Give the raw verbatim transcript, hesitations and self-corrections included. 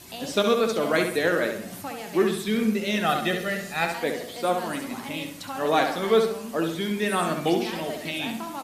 And some of us are right there right now. We're zoomed in on different aspects of suffering and pain in our lives. Some of us are zoomed in on emotional pain.